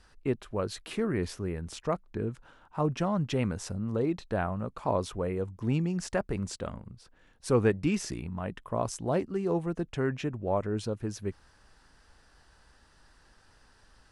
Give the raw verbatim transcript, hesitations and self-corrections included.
It was curiously instructive how John Jameson laid down a causeway of gleaming stepping-stones, so that Deasy might cross lightly over the turgid waters of his victory.